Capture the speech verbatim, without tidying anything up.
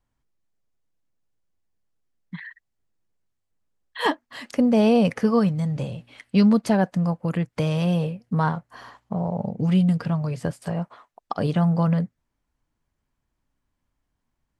근데 그거 있는데, 유모차 같은 거 고를 때, 막, 어, 우리는 그런 거 있었어요. 어, 이런 거는